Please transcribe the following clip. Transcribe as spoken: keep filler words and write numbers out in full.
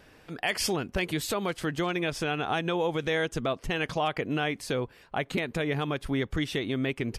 Excellent. Thank you so much for joining us. And I know over there it's about ten o'clock at night, so I can't tell you how much we appreciate you making